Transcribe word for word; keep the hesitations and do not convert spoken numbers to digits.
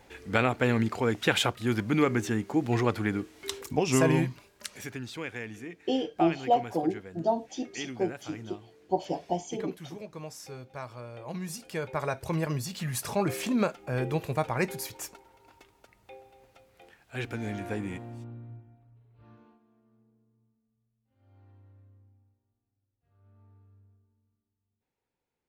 Bernard Payet au micro avec Pierre Charpillot et Benoît Bazzirico. Bonjour à tous les deux. Bonjour. Salut. Et cette émission est réalisée et par Enrico Mastrogiovanni et Ludana Farina. Pour faire passer. Et comme toujours, on commence par, euh, en musique par la première musique illustrant le film euh, dont on va parler tout de suite. Ah, j'ai pas donné les détails des...